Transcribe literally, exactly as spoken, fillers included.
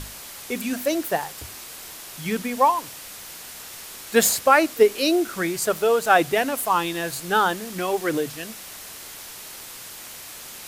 If you think that, you'd be wrong. Despite the increase of those identifying as none, no religion,